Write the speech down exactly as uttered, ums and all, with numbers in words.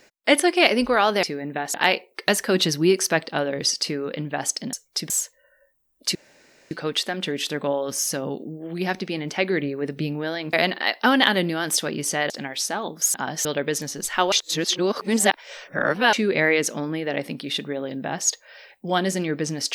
It's okay. I think we're all there to invest. I, as coaches, we expect others to invest in us, to, to to coach them to reach their goals. So we have to be in integrity with being willing. And I, I want to add a nuance to what you said in ourselves, us, build our businesses. How two areas only that I think you should really invest. One is in your business